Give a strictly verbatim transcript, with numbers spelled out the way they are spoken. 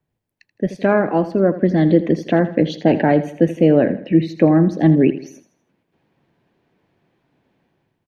The star also represented the starfish that guides the sailor through storms and reefs.